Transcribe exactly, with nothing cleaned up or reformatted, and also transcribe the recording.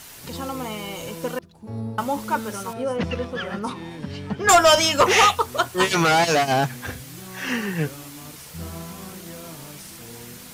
Que ya no me esté re... la mosca, pero no. Iba a decir eso, pero no. ¡No lo digo! ¡Qué mala!